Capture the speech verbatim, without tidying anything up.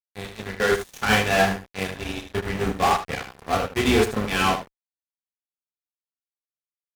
in, in regards to China and the, the renewed lockdown. A lot of videos coming out